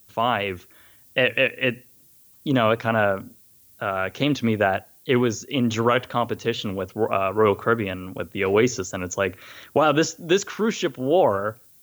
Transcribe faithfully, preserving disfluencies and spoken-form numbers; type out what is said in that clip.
five, it, it, it you know, it kind of uh, came to me that it was in direct competition with uh, Royal Caribbean with the Oasis, and it's like, wow, this this cruise ship war